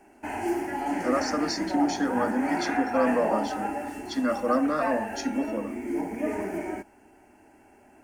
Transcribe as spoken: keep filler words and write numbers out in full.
دارم صد و سی کیلو شه اومده میگه چی بخورم لاغر شم، چی نخورم نه آه چی بخورم.